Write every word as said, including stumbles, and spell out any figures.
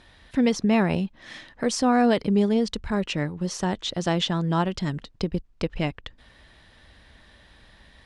For Miss Mary, her sorrow at Emilia's departure was such as I shall not attempt to depict.